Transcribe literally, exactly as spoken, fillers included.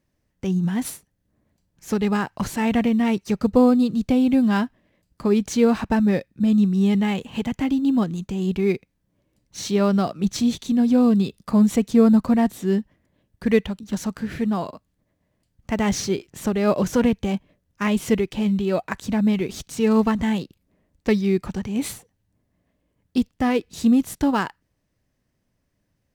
ています。それは抑えられない欲望に似ているが、小一を阻む目に見えない隔たりにも似ている。潮の満ち引きのように痕跡を残らず、来ると予測不能。ただし、それを恐れて愛する権利を諦める必要はないということです。一体秘密とは